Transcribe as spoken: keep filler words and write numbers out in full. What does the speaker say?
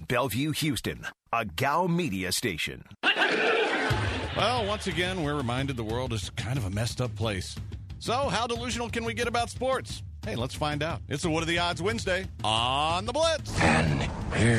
Bellevue, Houston, a Gow Media station. Well, once again, we're reminded the world is kind of a messed up place. So how delusional can we get about sports? Hey, let's find out. It's a What Are the Odds Wednesday on The Blitz. And here